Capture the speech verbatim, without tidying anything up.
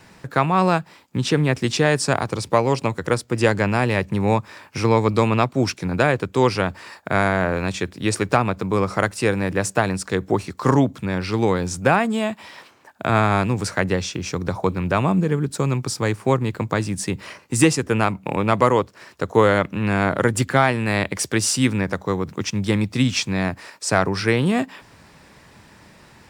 Камала ничем не отличается от расположенного как раз по диагонали от него жилого дома на Пушкина. Да, это тоже, э, значит, если там это было характерное для сталинской эпохи крупное жилое здание, э, ну, восходящее еще к доходным домам дореволюционным по своей форме и композиции. Здесь это, на, наоборот, такое э, радикальное, экспрессивное, такое вот очень геометричное сооружение.